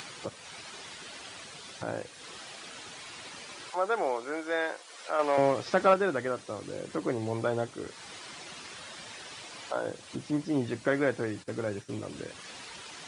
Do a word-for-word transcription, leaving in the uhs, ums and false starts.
はい。まあでも全然、あの、下から出るだけだったので、特に問題なく、はい。いちにちにじゅっかいぐらいトイレ行ったぐらいで済んだんで。